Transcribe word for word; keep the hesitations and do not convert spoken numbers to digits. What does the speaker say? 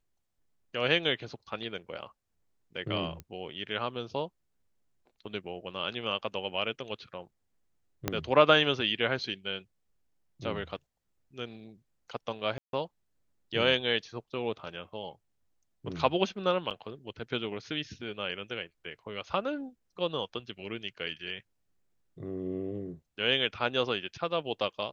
여행을 계속 다니는 거야. 내가 음, 뭐 일을 하면서 돈을 모으거나 아니면 아까 너가 말했던 것처럼 내가 음, 돌아다니면서 일을 할 수 있는 잡을 음, 갖는, 갖던가 해서 음, 여행을 지속적으로 다녀서 뭐 음, 가보고 싶은 나라는 많거든. 뭐 대표적으로 스위스나 이런 데가 있는데 거기가 사는 거는 어떤지 모르니까 이제 음, 여행을 다녀서 이제 찾아보다가